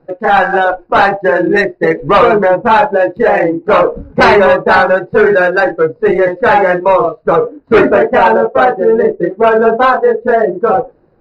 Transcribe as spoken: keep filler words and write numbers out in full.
Catalytic, rolling Pavlichenko, Tango down to the lake of sea and Shanghai Moscow, supercalifragilistic, rolling Pavlichenko.